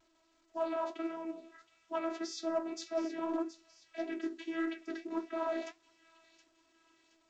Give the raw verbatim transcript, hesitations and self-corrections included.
One afternoon, one of his servants was ill, and it appeared that he would die.